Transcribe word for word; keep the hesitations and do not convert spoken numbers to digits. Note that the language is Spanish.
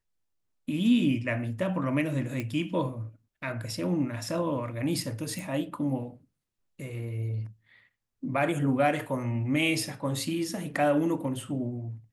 y la mitad por lo menos de los equipos, aunque sea un asado, organiza. Entonces hay como eh, varios lugares con mesas, con sillas y cada uno con su